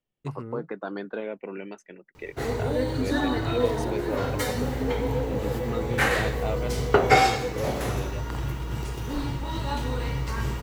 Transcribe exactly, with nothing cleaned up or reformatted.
Mejor puede Ujú. que también traiga problemas que no te quiere contar, o puede ser algo después de otra cosa. Entonces, más bien, ha hagan hagan las cosas de manera sencilla.